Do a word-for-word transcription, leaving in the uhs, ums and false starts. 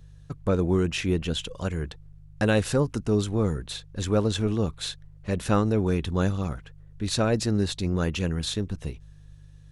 by the words she had just uttered, and I felt that those words, as well as her looks, had found their way to my heart, besides enlisting my generous sympathy.